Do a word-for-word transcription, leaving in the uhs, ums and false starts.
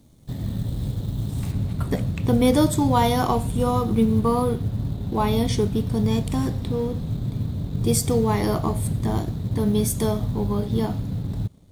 The, the middle two wires of your rainbow wire should be connected to these two wires of the thermistor over here.